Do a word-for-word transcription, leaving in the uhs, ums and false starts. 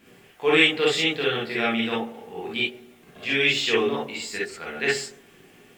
コリント信徒の手紙のにじゅういっ章の一節からです。